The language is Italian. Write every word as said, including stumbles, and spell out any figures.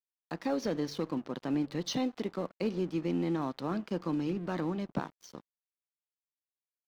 A causa del suo comportamento eccentrico, egli divenne noto anche come il barone pazzo.